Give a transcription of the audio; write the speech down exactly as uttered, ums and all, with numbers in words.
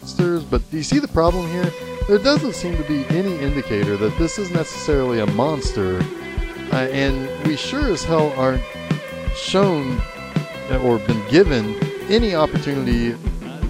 monsters, but do you see the problem here? There doesn't seem to be any indicator that this is necessarily a monster, uh, and we sure as hell aren't shown or been given any opportunity